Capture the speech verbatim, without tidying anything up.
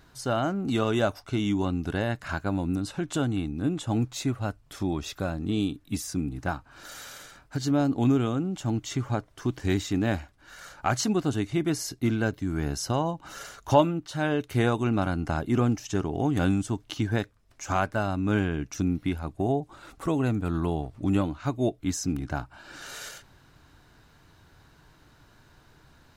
싼 여야 국회의원들의 가감없는 설전이 있는 정치화투 시간이 있습니다. 하지만 오늘은 정치화투 대신에 아침부터 저희 케이비에스 일 라디오에서 검찰 개혁을 말한다 이런 주제로 연속 기획 좌담을 준비하고 프로그램별로 운영하고 있습니다.